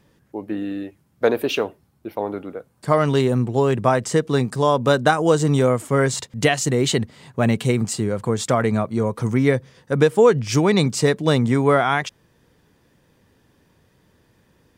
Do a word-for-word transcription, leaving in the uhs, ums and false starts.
would be beneficial if I want to do that. Currently employed by Tippling Club, but that wasn't your first destination when it came to, of course, starting up your career. Before joining Tippling, you were actually